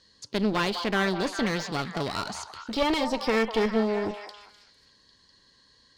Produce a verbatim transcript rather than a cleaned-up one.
And why should our listeners love the Wasp? Diana is a character who